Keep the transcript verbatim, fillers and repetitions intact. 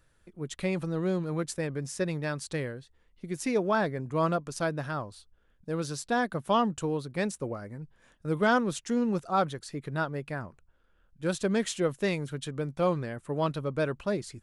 which came from the room in which they had been sitting downstairs, he could see a wagon drawn up beside the house. There was a stack of farm tools against the wagon, and the ground was strewn with objects he could not make out. Just a mixture of things which had been thrown there for want of a better place, he